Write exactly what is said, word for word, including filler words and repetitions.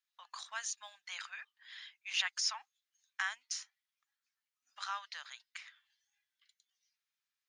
au croisement des rues Jackson and Broderick.